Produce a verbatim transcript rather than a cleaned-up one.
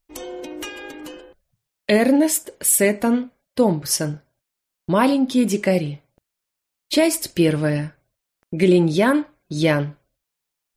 Эрнест Сеттон Томпсон. Маленькие дикари. Часть первая. Глиньян Ян.